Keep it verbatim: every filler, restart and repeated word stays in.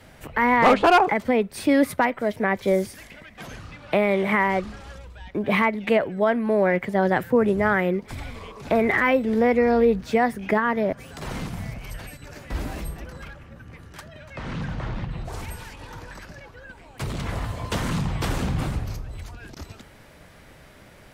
I had oh, I played two Spike Rush matches and had had to get one more because I was at forty-nine, and I literally just got it.